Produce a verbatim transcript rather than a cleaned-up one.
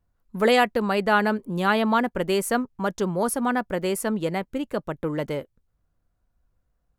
விளையாட்டு மைதானம் நியாயமான பிரதேசம் மற்றும் மோசமான பிரதேசம் என பிரிக்கப்பட்டுள்ளது.